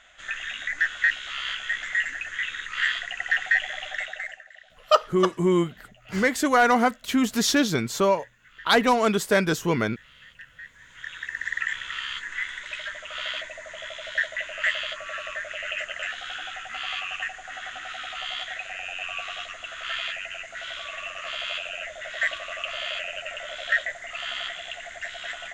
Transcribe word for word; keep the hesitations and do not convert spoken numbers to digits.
who who makes it where I don't have to choose decisions. So I don't understand this woman.